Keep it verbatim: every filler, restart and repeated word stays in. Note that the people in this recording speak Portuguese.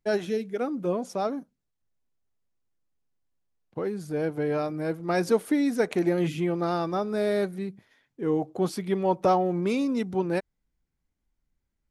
Viajei grandão, sabe? Pois é, velho, a neve. Mas eu fiz aquele anjinho na, na neve. Eu consegui montar um mini boneco